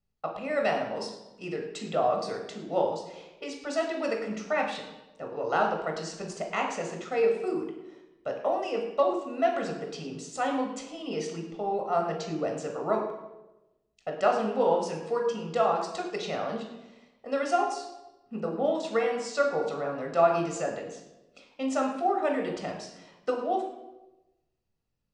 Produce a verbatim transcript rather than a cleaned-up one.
A pair of animals, either two dogs or two wolves, is presented with a contraption that will allow the participants to access a tray of food, but only if both members of the team simultaneously pull on the two ends of a rope. A dozen wolves and fourteen dogs took the challenge, and the results? The wolves ran circles around their doggy descendants. In some four hundred attempts, the wolf